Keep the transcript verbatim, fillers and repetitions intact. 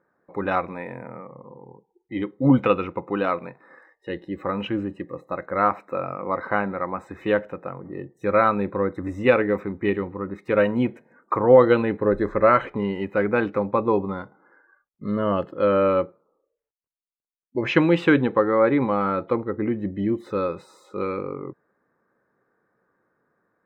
популярные или ультра даже популярные всякие франшизы типа Старкрафта, Вархаммера, Масс Эффекта, там, где тираны против зергов, Империум против тиранит, Кроганы против Рахни и так далее и тому подобное. Вот. В общем, мы сегодня поговорим о том, как люди бьются с